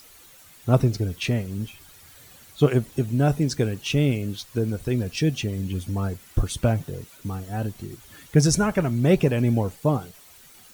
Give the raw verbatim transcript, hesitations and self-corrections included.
Nothing's going to change. So if, if nothing's going to change, then the thing that should change is my perspective, my attitude. Because it's not going to make it any more fun.